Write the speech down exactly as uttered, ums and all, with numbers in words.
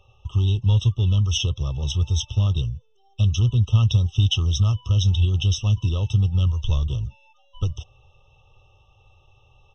Create multiple membership levels with this plugin. And dripping content feature is not present here, just like the Ultimate Member plugin. But